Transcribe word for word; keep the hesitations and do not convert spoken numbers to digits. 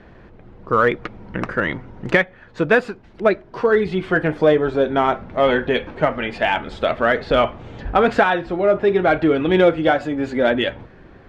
grape, and cream. Okay, so that's like crazy freaking flavors that not other dip companies have and stuff, right? So I'm excited. So what I'm thinking about doing, let me know if you guys think this is a good idea.